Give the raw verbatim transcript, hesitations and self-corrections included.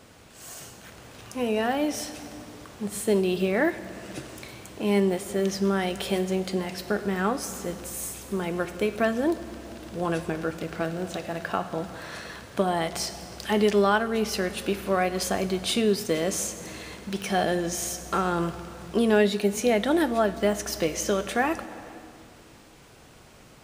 Hey guys, it's Cindy here, and this is my Kensington Expert mouse. It's my birthday present, one of my birthday presents. I got a couple, but I did a lot of research before I decided to choose this because, um, you know, as you can see, I don't have a lot of desk space, so a track